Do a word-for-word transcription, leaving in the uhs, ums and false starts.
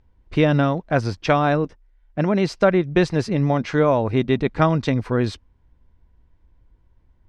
piano as a child, and when he studied business in Montreal, he did accounting for his